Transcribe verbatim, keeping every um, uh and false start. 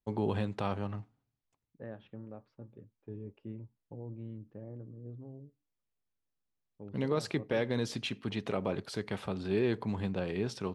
Algo rentável, né? É, acho que não dá pra saber. Teria que ou alguém interno mesmo, ou O sei lá, negócio que só tá. pega nesse tipo de trabalho que você quer fazer, como renda extra, ou